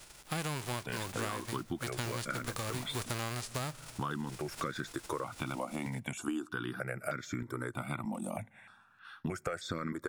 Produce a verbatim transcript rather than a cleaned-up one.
I don't want no driving, Ethan Westergaard with an honest laugh. Vaimon tuskaisesti korahteleva hengitys viilteli hänen ärsyyntyneitä hermojaan. Muistaessaan, miten